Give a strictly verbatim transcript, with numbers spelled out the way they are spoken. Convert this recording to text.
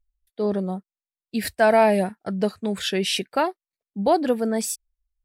в сторону, и вторая, отдохнувшая щека, бодро выносила